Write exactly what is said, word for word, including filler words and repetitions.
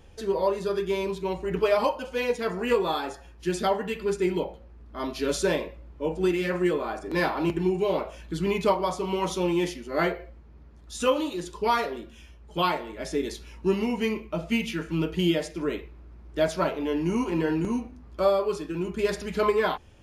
with all these other games going free to play. I hope the fans have realized just how ridiculous they look. I'm just saying. Hopefully they have realized it. Now, I need to move on because we need to talk about some more Sony issues, all right? Sony is quietly, quietly, I say this, removing a feature from the P S three. That's right. In their new, in their new, uh, what's it? The new P S three coming out.